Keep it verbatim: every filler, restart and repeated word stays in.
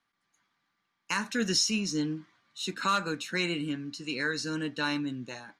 After the season, Chicago traded him to the Arizona Diamondbacks.